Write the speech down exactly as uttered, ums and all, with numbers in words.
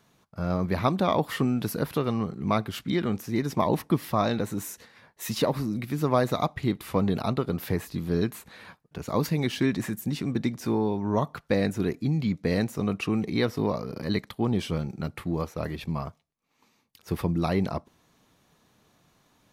Äh, wir haben da auch schon des Öfteren mal gespielt und es ist jedes Mal aufgefallen, dass es sich auch in gewisser Weise abhebt von den anderen Festivals. Das Aushängeschild ist jetzt nicht unbedingt so Rockbands oder Indie-Bands, sondern schon eher so elektronischer Natur, sage ich mal. So vom Line-Up.